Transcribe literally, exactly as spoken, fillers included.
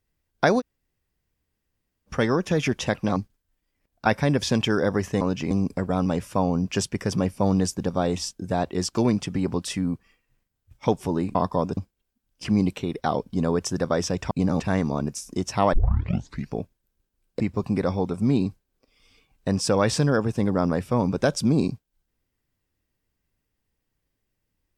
I would prioritize your tech now. I kind of center everything around my phone just because my phone is the device that is going to be able to hopefully talk all the communicate out. You know, it's the device I talk, you know, time on. It's it's how I move people. People can get a hold of me. And so I center everything around my phone, but that's me.